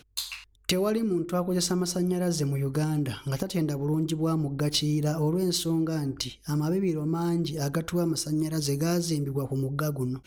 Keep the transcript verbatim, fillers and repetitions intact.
Tewali muntu akozesa amasannyalaze mu Uganda nga tatenda bulungi bwa muggakiira olw'ensonga nti amabibiro mangi agatuwa amasannyalaze gaazimbibwa ku mugga guno.